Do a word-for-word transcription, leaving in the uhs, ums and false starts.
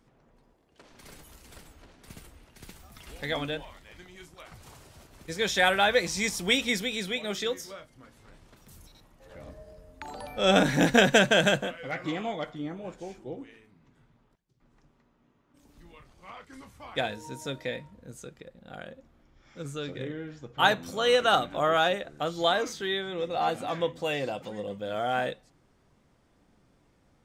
I got one dead. He's gonna shadow dive it. He's weak, he's weak, he's weak, no shields. Uh. I got the ammo, I got the ammo, let's go, let's go. Guys, it's okay. It's okay. Alright. It's okay. So I play it up, alright? I'm live streaming with eyes. I'm gonna play it up a little bit, alright?